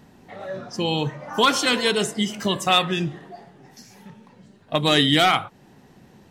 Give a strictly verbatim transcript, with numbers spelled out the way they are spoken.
So, vorstellt ihr, dass ich Korzar bin? Aber ja.